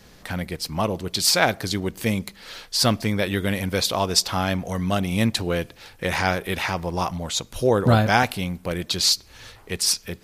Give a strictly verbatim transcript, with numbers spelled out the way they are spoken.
kind of gets muddled, which is sad because you would think something that you're going to invest all this time or money into it, it had it have a lot more support or right. backing, but it just it's it